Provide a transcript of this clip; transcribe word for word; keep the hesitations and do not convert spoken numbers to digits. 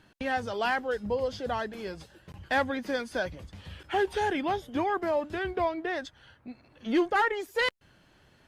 He has elaborate bullshit ideas every ten seconds. Hey Teddy, let's doorbell ding dong ditch. You thirty-six.